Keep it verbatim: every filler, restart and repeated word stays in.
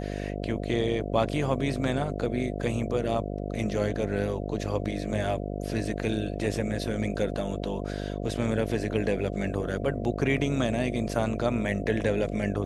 क्योंकि बाकी हॉबीज़ में ना कभी कहीं पर आप इंजॉय कर रहे हो, कुछ हॉबीज़ में आप फिज़िकल, जैसे मैं स्विमिंग करता हूँ तो उसमें मेरा फिज़िकल डेवलपमेंट हो रहा है, बट बुक रीडिंग में ना एक इंसान का मेंटल डेवलपमेंट